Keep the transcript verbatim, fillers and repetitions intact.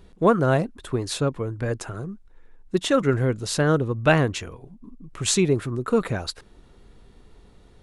One night, between supper and bedtime, the children heard the sound of a banjo proceeding from the cookhouse.